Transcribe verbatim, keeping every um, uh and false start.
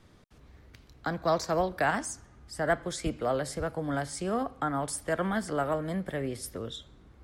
En qualsevol cas, serà possible la seva acumulació en els termes legalment previstos.